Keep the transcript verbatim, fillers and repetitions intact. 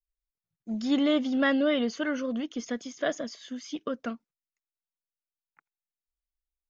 Guy Lévy-Manot est le seul aujourd'hui qui satisfasse à ce souci hautain.